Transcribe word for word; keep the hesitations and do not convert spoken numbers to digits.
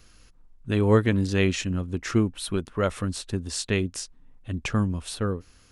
the organization of the troops with reference to the states and term of service.